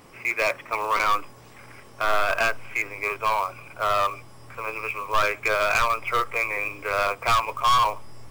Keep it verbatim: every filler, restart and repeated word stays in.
see that to come around uh, as the season goes on. Um, some individuals like uh, Alan Turpin and uh, Kyle McConnell